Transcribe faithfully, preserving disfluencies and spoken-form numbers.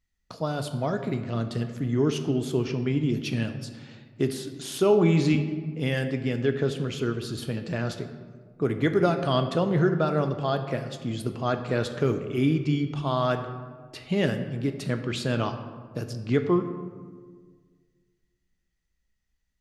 class marketing content for your school's social media channels. It's so easy, and again, their customer service is fantastic. Go to Gipper dot com, tell them you heard about it on the podcast. Use the podcast code A D P O D ten and get ten percent off. That's Gipper